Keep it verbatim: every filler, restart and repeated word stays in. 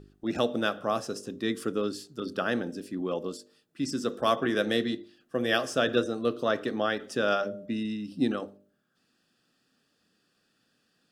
we help in that process to dig for those those diamonds, if you will, those pieces of property that maybe from the outside doesn't look like it might uh, be, you know,